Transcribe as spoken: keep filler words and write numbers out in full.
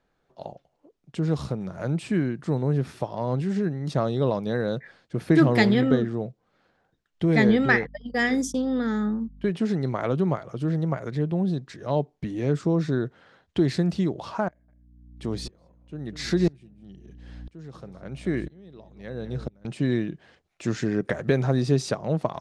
哦，就是很难去这种东西防，就是你想一个老年人就非常容易就感觉被这种，感觉买了对对一个安心吗？对，就是你买了就买了，就是你买的这些东西只要别说是对身体有害就行，就是你吃进去你就是很难去，因为老年人你很难去就是改变他的一些想法。